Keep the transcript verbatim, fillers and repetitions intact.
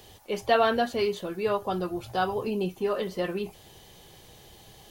Esta banda se disolvió cuando Gustavo inició el servicio.